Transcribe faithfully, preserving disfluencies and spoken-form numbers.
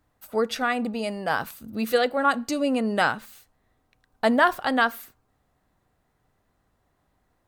we're trying to be enough. We feel like we're not doing enough. Enough, enough.